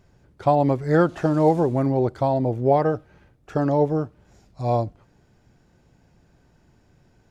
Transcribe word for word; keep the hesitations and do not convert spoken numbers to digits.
Column of air turn over? When will the column of water turn over? Uh,